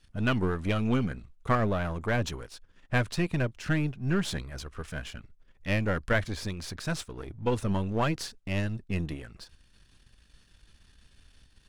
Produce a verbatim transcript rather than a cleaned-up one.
A number of young women, Carlisle graduates, have taken up trained nursing as a profession and are practicing successfully both among whites and Indians.